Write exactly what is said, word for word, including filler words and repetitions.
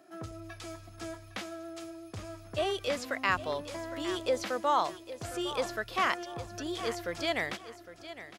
A is for apple, B is for ball, C is for cat, D is for dinner.